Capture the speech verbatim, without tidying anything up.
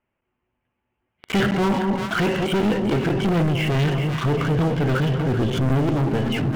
Serpents, reptiles et petits mammifères représentent le reste de son alimentation.